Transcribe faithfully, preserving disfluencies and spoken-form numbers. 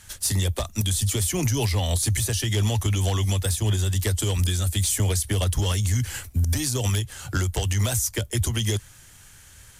s'il n'y a pas de situation d'urgence. Et puis sachez également que devant l'augmentation des indicateurs des infections respiratoires aiguës, désormais le port du masque est obligatoire.